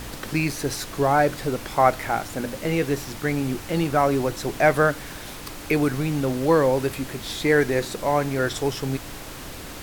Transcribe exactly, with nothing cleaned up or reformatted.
please subscribe to the podcast. And if any of this is bringing you any value whatsoever, it would mean the world if you could share this on your social media.